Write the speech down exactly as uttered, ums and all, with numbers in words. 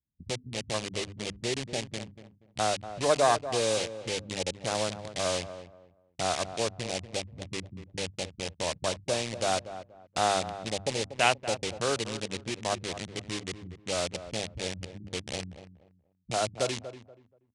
Maybe something uh, drug off the, the you know the challenge of uh, abortion as justification for sexual assault by saying that um, you know some of the stats that they heard, and even the Guttmacher Institute, which is uh, the Planned Parenthood, and uh, studies